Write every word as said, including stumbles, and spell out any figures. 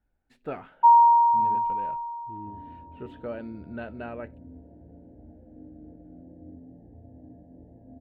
Ni vet vad det är. Mm. Så ska en nä- nära